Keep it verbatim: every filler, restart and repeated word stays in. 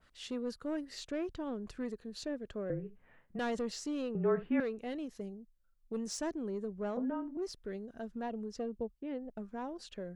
She was going straight on through the conservatory, neither seeing nor hearing anything, when suddenly the well-known whispering of Mademoiselle Bourienne aroused her.